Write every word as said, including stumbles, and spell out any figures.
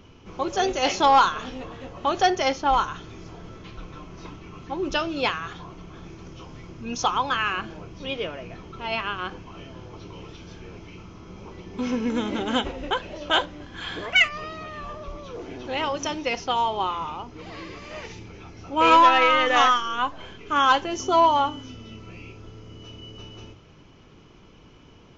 好憎這梳啊！好憎這梳啊！好唔中意啊！唔爽啊 ！video 嚟嘅，係啊！你好憎隻梳啊！哇！下下隻梳啊！